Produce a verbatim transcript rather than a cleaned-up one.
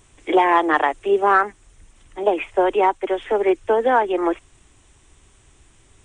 la narrativa, la historia, pero sobre todo hay emociones